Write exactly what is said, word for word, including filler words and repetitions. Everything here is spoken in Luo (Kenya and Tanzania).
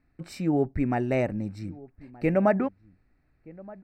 chiwo pi maler ne ji. Kendo maduong'